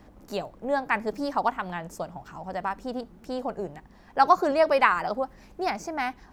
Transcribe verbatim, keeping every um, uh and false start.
เกี่ยวเนื่องกันคือพี่เขาก็ทำงานส่วนของเขาเข้าใจป่ะพี่ที่พี่คนอื่นน่ะเราก็คือเรียกไปด่าแล้วก็พูดเนี่ยใช่ไหม